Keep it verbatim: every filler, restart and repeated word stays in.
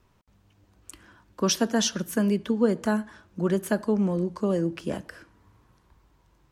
Kostata sortzen ditugu eta, guretzako moduko edukiak.